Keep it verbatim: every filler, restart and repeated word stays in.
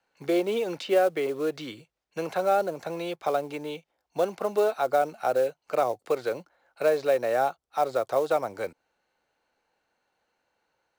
बेनि ओंथिया बेबो दि नोंथाङा नोंथांनि फालांगिनि मोनफ्रोमबो आगान आरो ग्राहकफोरजों रायज्लायनाया आरजाथाव जानांगोन।